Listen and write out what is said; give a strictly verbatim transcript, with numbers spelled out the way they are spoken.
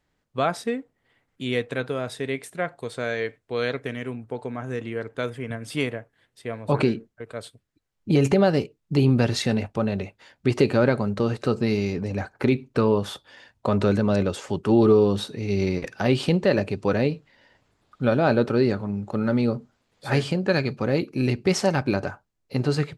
base y eh, trato de hacer extras, cosa de poder tener un poco más de libertad financiera, si vamos Ok, al, al caso. y el tema de, de inversiones, ponele. Viste que ahora con todo esto de, de las criptos, con todo el tema de los futuros, eh, hay gente a la que por ahí, lo hablaba el otro día con, con un amigo, hay Sí, gente a la que por ahí le pesa la plata. Entonces, ¿qué